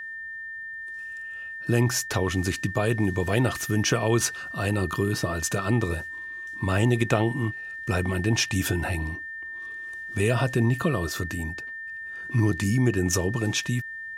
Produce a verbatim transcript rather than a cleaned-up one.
Längst tauschen sich die beiden über Weihnachtswünsche aus, einer größer als der andere. Meine Gedanken bleiben an den Stiefeln hängen. Wer hat den Nikolaus verdient? Nur die mit den sauberen Stiefeln?